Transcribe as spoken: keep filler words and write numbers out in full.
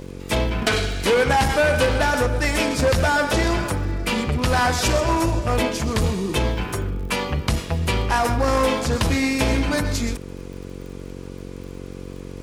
When I further down the things about you, people are so untrue. I want to be with you.